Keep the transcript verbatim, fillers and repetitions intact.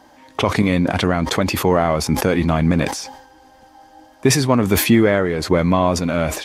clocking in at around twenty-four hours and thirty-nine minutes. This is one of the few areas where Mars and Earth